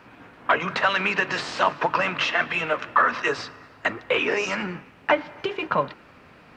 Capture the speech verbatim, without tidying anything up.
Are you telling me that this self-proclaimed champion of Earth is an alien? As difficult